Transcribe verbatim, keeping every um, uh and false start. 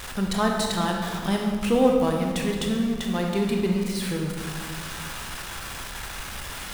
From time to time, I am implored by him to return to my duty beneath his roof.